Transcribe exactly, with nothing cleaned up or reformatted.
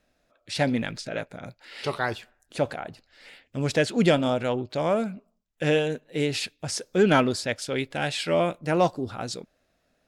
semmi nem szerepel. Csak ágy. Csak ágy. Na most ez ugyanarra utal, és az önálló szexualitásra, de lakóházom.